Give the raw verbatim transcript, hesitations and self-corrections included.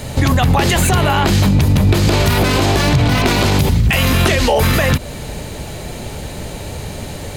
una payasada. ¿En qué momento?